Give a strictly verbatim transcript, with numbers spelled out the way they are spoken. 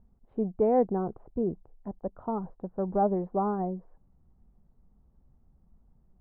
She dared not speak at the cost of her brothers' lives.